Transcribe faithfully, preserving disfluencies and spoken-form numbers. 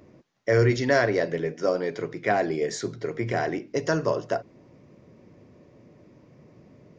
È originaria delle zone tropicali e subtropicali e talvolta